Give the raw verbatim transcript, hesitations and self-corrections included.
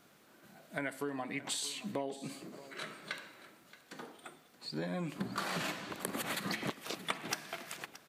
enough room on each bolt. So then